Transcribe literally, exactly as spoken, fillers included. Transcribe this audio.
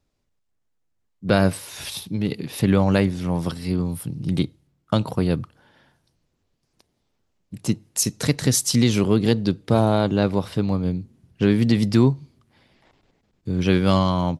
Bah, f- mais fais-le en live, genre vraiment, il est incroyable. T'es- C'est très très stylé, je regrette de pas l'avoir fait moi-même. J'avais vu des vidéos, euh, j'avais vu un